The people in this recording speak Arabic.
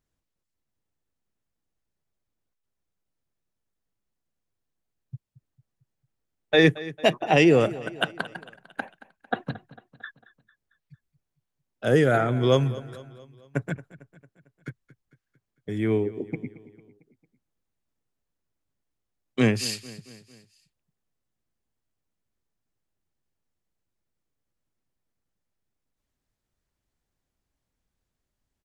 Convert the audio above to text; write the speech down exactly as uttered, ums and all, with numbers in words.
ايوه ايوه ايوه يا عم لمبة. ايوه ماشي.